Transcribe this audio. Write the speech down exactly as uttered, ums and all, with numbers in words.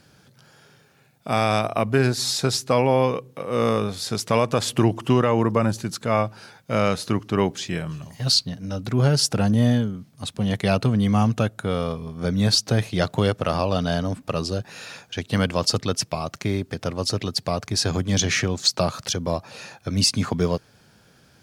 A aby se, stalo, se stala ta struktura urbanistická strukturou příjemnou. Jasně. Na druhé straně, aspoň jak já to vnímám, tak ve městech, jako je Praha, ale nejenom v Praze, řekněme dvacet let zpátky, dvacet pět let zpátky se hodně řešil vztah třeba místních obyvatel